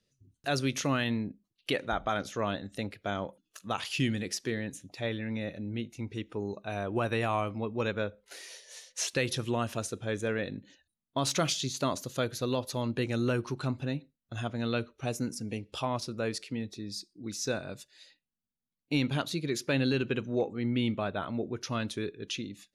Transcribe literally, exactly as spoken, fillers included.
as we try and get that balance right and think about that human experience and tailoring it and meeting people uh, where they are and whatever state of life, I suppose, they're in, our strategy starts to focus a lot on being a local company and having a local presence and being part of those communities we serve. Ian, perhaps you could explain a little bit of what we mean by that and what we're trying to achieve.